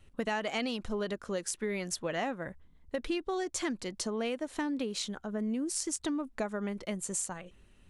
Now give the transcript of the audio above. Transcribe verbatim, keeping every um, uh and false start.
Without any political experience whatever, the people attempted to lay the foundation of a new system of government and society.